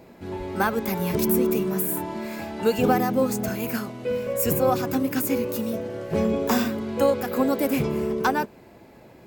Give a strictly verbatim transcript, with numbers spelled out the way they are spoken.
まぶたに焼き付いています。麦わら帽子と笑顔、裾をはためかせる君。ああ、どうかこの手であなた